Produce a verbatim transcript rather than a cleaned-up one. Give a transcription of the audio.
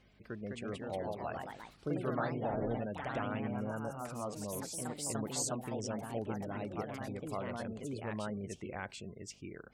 nature of all life. Please remind me that I live in a dynamic cosmos in which something is unfolding that I get to be a part of, and please remind me that the action is here.